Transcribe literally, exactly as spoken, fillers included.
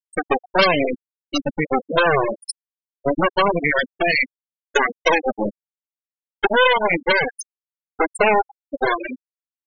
to proclaim into people's worlds what we're over here and saying very favorably. The really this, the self-warning,